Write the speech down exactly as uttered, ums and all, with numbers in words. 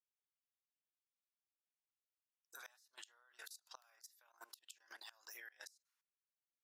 The vast majority of supplies fell into German-held areas.